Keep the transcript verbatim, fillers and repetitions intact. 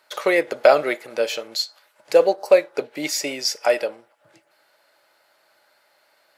To create the boundary conditions, double-click the B Cs item.